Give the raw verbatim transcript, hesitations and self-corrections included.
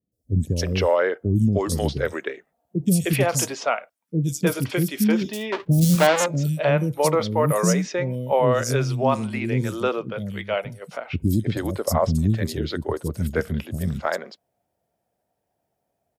enjoy almost every day. If you have to decide, is it fifty-fifty, finance and motorsport or racing, or is one leading a little bit regarding your passion? If you would have asked me ten years ago, it would have definitely been finance.